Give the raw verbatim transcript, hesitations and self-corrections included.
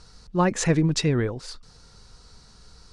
Likes heavy materials.